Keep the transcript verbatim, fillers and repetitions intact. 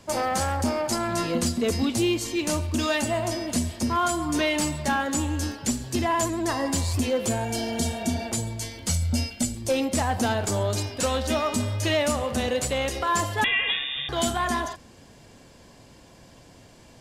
Y este bullicio cruel aumenta mi gran ansiedad. En cada rostro yo creo verte pasar todas las